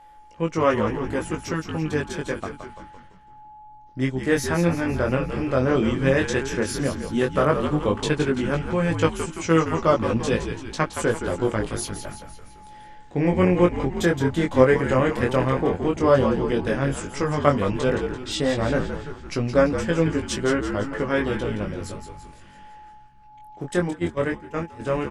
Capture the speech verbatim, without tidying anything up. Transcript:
호주와 영국의 수출 통제 체제가 미국에 상응한다는 판단을 의회에 제출했으며 이에 따라 미국 업체들을 위한 호혜적 수출 허가 면제에 착수했다고 밝혔습니다. 국무부는 곧 국제무기거래규정을 개정하고 호주와 영국에 대한 수출 허가 면제를 시행하는 중간 최종 규칙을 발표할 예정이라면서 국제무기거래규정 개정을